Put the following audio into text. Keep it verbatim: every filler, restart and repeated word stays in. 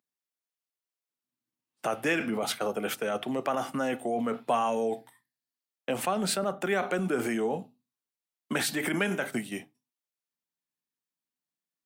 τα ντέρμπι βασικά τα τελευταία του, με Παναθηναϊκό, με ΠΑΟΚ, εμφάνισε ένα τρία πέντε δύο με συγκεκριμένη τακτική.